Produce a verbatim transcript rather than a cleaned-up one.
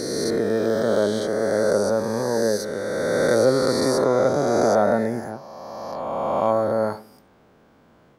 ज़्यादा नहीं था। और